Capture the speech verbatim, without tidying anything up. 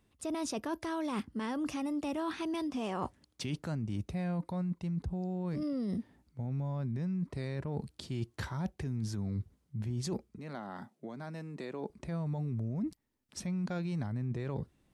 cho nên sẽ có câu là 마음 가는 대로 하면 돼요. Chỉ cần đi theo con tim thôi. Ừ. 뭐뭐는 대로 khi khá thường dùng. ví dụ như là 원하는 대로 theo mong muốn, 생각이 나는 대로